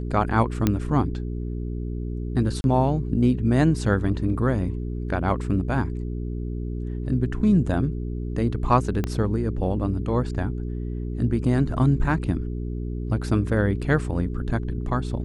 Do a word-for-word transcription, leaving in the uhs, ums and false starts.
got out from the front, and a small, neat manservant in grey got out from the back. And between them, they deposited Sir Leopold on the doorstep and began to unpack him, like some very carefully protected parcel.